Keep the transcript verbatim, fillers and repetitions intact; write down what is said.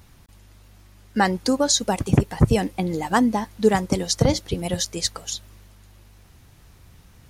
Mantuvo su participación en la banda durante los tres primeros discos.